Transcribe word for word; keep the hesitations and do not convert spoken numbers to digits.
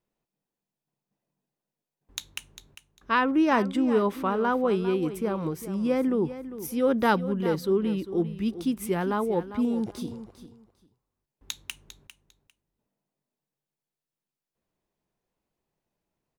A rí àjúwe ọfà aláwọ̀ ìyeyè tí a mọ̀ sí yẹ́lò tí ó dàbúlẹ̀ sórí òbíkítì aláwọ̀ píǹkì.